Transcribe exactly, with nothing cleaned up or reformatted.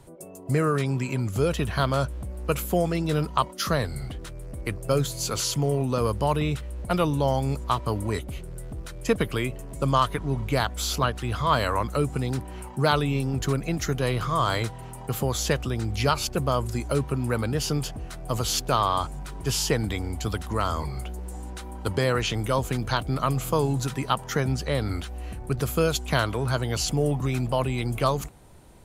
mirroring the inverted hammer but forming in an uptrend. It boasts a small lower body and a long upper wick. Typically, the market will gap slightly higher on opening, rallying to an intraday high before settling just above the open, reminiscent of a star descending to the ground. The bearish engulfing pattern unfolds at the uptrend's end, with the first candle having a small green body engulfed